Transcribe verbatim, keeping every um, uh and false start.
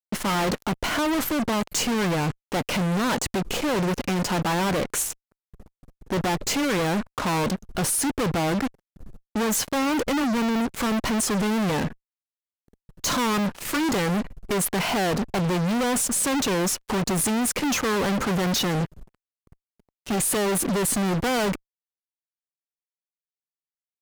a powerful bacteria that cannot be killed with antibiotics. The bacteria, called a superbug, was found in a woman from Pennsylvania. Tom Frieden is the head of the U S Centers for Disease Control and Prevention. He says this new bug